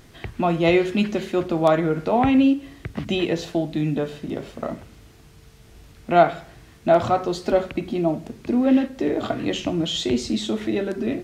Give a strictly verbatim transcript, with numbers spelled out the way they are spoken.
Maar jy hoef nie te veel te worry oor daai nie, die is voldoende vir juffrou. Reg, nou gaan ons terug bietjie na patrone toe, gaan eers nommer ses hierso vir julle doen.